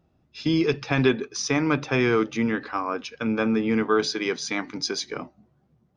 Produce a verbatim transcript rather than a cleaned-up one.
He attended San Mateo Junior College and then the University of San Francisco.